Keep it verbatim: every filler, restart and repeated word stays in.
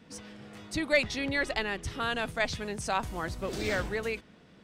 Two great juniors and a ton of freshmen and sophomores, but we are really